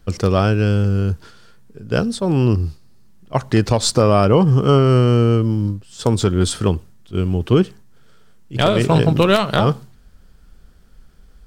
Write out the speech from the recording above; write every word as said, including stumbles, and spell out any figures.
Alt det der, det er en sånn artig tast det der også. Sannsynligvis frontmotor. Ikke ja, frontmotor, ja. ja. ja.